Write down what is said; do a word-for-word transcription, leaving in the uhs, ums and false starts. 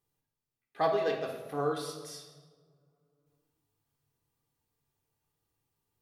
Probably, like, the first